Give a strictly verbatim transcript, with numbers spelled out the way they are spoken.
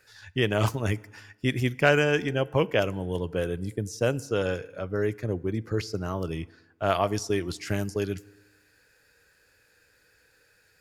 you know, like he'd, he'd kind of, you know, poke at him a little bit, and you can sense a, a very kind of witty personality. Uh, obviously it was translated